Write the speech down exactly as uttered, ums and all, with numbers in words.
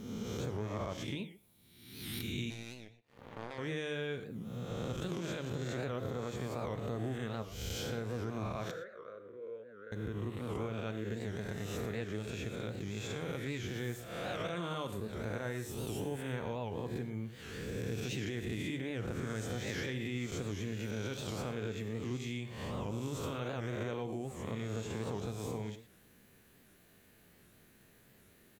Czechosłowacji i je realizowało głównie na przewożeniach dziejące się w tym mieście. Wiesz, że jest na odwrót. Gra jest dosłownie o, o tym, co się dzieje w tej firmie, że ta firma jest strasznie shady, przewozimy dziwne rzeczy, czasami dla dziwnych ludzi, o mnóstwo nagranych dialogów, oni właściwie cały czas ze sobą